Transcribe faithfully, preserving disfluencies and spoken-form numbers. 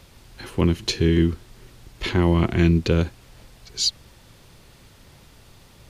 F one, F two, power, and uh, just